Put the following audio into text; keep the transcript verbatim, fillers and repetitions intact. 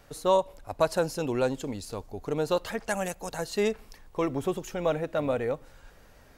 그래서 아빠 찬스 논란이 좀 있었고 그러면서 탈당을 했고 다시 그걸 무소속 출마를 했단 말이에요.